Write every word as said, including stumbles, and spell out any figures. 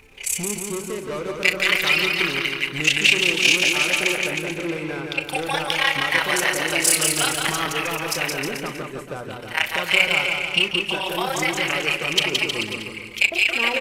మీరు చేసే గౌరవప్రదమైన కామెంట్ను మెచ్చుకునే ఏ ఆలోచన తల్లిదండ్రులైనా లేదా మగపిల్ల తల్లిదండ్రులైనా మా వివాహ ఛానల్ని సంప్రదిస్తారు. తద్వారా మీకు చక్కని జీవిత భాగస్వామి దొరుకుతుంది.